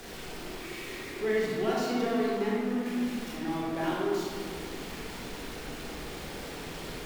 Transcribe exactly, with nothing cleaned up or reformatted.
For his blessings are remembered and are balanced